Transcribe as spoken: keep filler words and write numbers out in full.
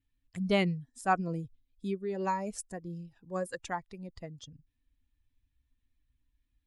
And then, suddenly, he realized that he was attracting attention.